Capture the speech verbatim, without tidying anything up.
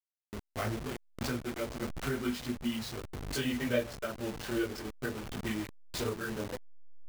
Says that that's like a privilege to be so. So you think that's that whole true that it's a privilege to be sober and then like